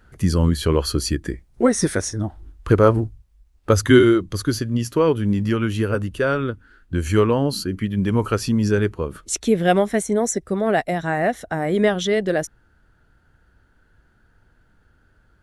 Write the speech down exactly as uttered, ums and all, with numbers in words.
qu'ils ont eu sur leur société. Oui, c'est fascinant. Préparez-vous. Parce que parce que c'est une histoire d'une idéologie radicale, de violence et puis d'une démocratie mise à l'épreuve. Ce qui est vraiment fascinant, c'est comment la R A F a émergé de la